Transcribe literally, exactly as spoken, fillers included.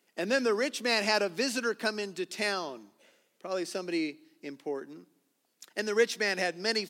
And then the rich man had a visitor come into town, probably somebody important. And the rich man had many